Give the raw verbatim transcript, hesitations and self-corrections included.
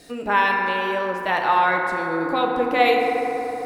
Pan meals that are too complicated.